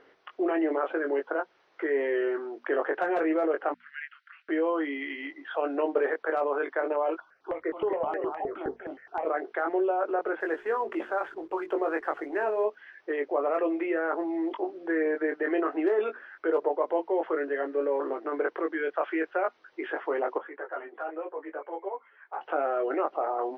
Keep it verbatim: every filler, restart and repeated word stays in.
un año más se demuestra que, que los que están arriba lo están por mérito propio y, y son nombres esperados del carnaval, porque todos los años arrancamos la, la preselección quizás un poquito más descafeinado, eh, cuadraron días un, un de, de, de menos nivel, pero poco a poco fueron llegando los, los nombres propios de esta fiesta y se fue la cosita calentando poquito a poco hasta bueno hasta un